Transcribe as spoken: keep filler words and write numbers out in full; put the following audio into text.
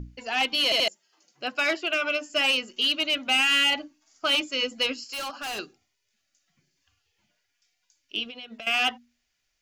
ideas. The first one I'm going to say is, even in bad places, there's still hope. Even in bad